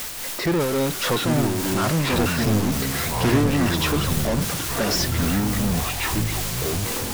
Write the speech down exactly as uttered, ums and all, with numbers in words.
Тэр орой чулуун наран жаргалын үед гэрээр нь очвол гомд байсан.